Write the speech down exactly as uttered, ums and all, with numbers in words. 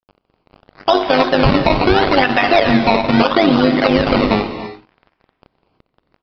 Also, the manufacturers have better impact on what they use and use.